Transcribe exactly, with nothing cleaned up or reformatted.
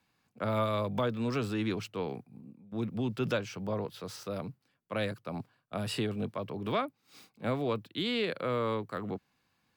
Байден уже заявил, что будут и дальше бороться с проектом «Северный поток-два». Вот. И как бы